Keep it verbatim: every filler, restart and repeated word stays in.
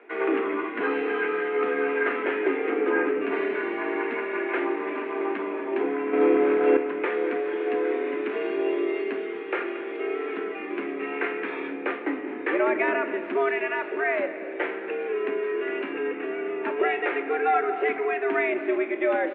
I got up this morning and I prayed. I prayed that the good Lord would take away the rain so we could do our